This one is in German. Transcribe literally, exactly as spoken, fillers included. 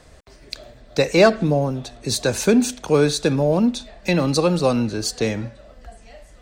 Der Erdmond ist der fünftgrößte Mond in unserem Sonnensystem.